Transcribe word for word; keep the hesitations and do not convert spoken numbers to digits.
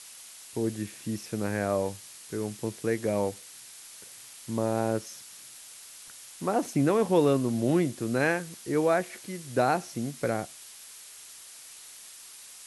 Pô, difícil na real. Pegou um ponto legal. Mas. Mas assim, não enrolando muito, né? Eu acho que dá sim pra